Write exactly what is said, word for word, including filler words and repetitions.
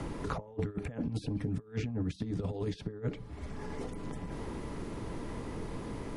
called to repentance and conversion and receive the Holy Spirit.